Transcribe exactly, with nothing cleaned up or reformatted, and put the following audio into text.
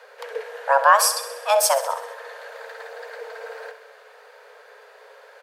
Robust and simple.